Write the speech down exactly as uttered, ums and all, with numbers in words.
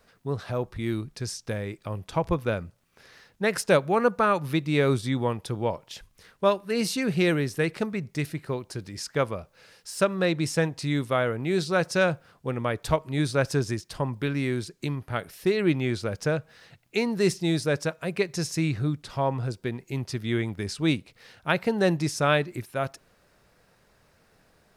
will help you to stay on top of them. Next up, what about videos you want to watch? Well, the issue here is they can be difficult to discover. Some may be sent to you via a newsletter. One of my top newsletters is Tom Bilyeu's Impact Theory newsletter. In this newsletter, I get to see who Tom has been interviewing this week. I can then decide if that